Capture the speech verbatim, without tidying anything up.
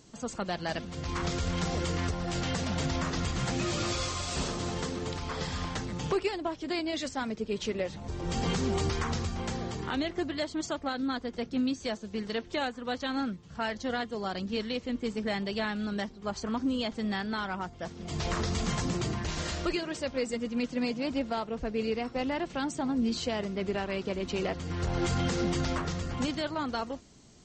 Asos xabarlari. Bugün Bakıda enerji samiti keçirilir. Amerika Birləşmiş Ştatlarının ATƏT-dəki missiyası bildirib ki, Azərbaycanın xarici radioların yerli F M tezliklərində yayımını məhdudlaşdırmaq niyyətindən narahatdır. Bugün Rusiya prezidenti Dmitri Medvedev və Avropa Birliyi rəhbərləri Fransanın Nice şəhərində bir araya gələcəklər. Niderland Avropa